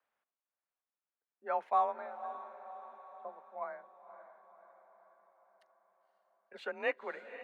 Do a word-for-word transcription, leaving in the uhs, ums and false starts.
Y'all follow me? It's over quiet. It's iniquity.